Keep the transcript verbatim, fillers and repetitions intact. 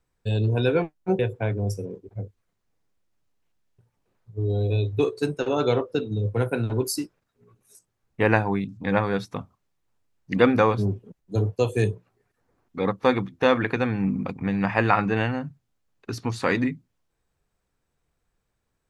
المهلبية ممكن في حاجة مثلا ولا حاجة. ودقت أنت بقى، جربت الكنافة النابلسي؟ يا لهوي يا لهوي يا اسطى، جامدة أوي يا اسطى. مم. جربتها فين؟ جربتها جبتها قبل كده من من محل عندنا هنا اسمه الصعيدي.